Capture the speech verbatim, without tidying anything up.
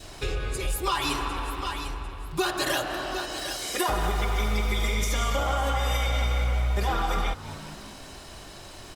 राम जी की निकली सवारी, राम जी